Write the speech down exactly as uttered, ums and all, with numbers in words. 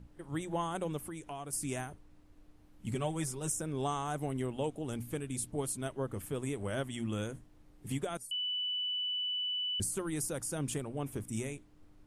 Rewind on the free Odyssey app. You can always listen live on your local Infinity Sports Network affiliate wherever you live. If you got Sirius X M channel one fifty-eight,